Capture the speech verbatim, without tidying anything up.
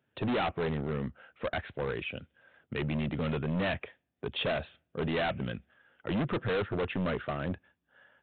to the operating room for exploration. Maybe you need to go into the neck, the chest, or the abdomen. Are you prepared for what you might find?